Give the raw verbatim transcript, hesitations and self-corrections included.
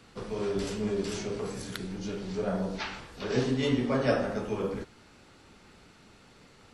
Которые мы за счет профицитов бюджета убираем. Вот эти деньги, понятно, которые